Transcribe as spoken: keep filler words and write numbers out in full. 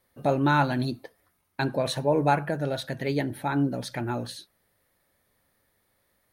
Empalmar a la nit, en qualsevol barca de les que treien fang dels canals.